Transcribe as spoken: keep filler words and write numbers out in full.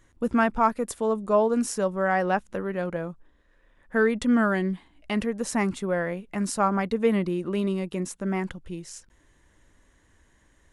With my pockets full of gold and silver, I left the ridotto, hurried to Murin, entered the sanctuary, and saw my divinity leaning against the mantelpiece.